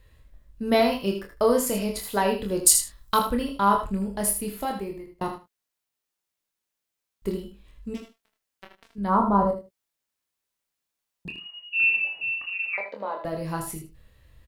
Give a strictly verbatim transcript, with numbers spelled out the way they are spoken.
ਮੈਂ ਇੱਕ ਅਸਹਿਜ ਫ਼ਲਾਈਟ ਵਿੱਚ ਆਪਣੇ ਆਪ ਨੂੰ ਅਸਤੀਫਾ ਦੇ ਦਿੱਤਾ ਯਾਤਰੀ ਨਾ ਮਾਰਨ ਦੀ ਹਿੰਮਤ ਮਾਰਦਾ ਰਿਹਾ ਸੀ।